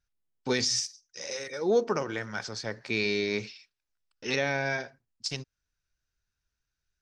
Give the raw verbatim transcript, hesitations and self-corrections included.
Pues eh, hubo problemas, o sea que era,